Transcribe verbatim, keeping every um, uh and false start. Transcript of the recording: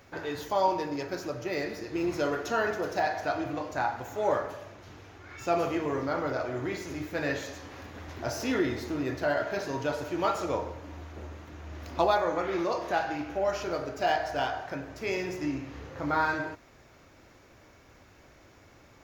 is found in the Epistle of James, it means a return to a text that we've looked at before. Some of you will remember that we recently finished a series through the entire epistle just a few months ago. However, when we looked at the portion of the text that contains the command